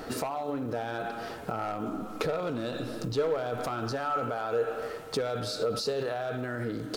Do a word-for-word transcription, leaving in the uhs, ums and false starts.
Following that um, covenant, Joab finds out about it. Joab's upset at Abner. He